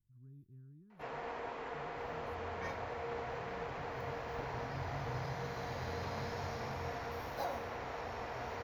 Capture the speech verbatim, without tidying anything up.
gray areas.